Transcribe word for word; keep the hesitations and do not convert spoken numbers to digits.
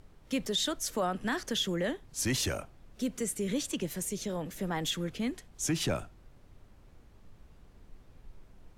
Gibt es Schutz vor und nach der Schule? Sicher. Gibt es die richtige Versicherung für mein Schulkind? Sicher.